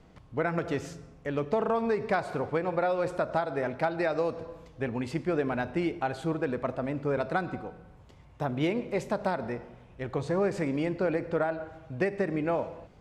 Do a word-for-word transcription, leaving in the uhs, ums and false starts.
Buenas noches. El doctor Rodney Castro fue nombrado esta tarde alcalde ad hoc del municipio de Manatí, al sur del departamento del Atlántico. También esta tarde, el Consejo de Seguimiento Electoral determinó